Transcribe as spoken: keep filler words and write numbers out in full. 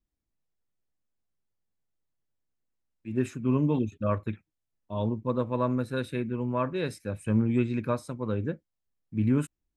Bir de şu durum da oluştu artık. Avrupa'da falan mesela şey durum vardı ya eskiden. Sömürgecilik had safhadaydı. Biliyorsun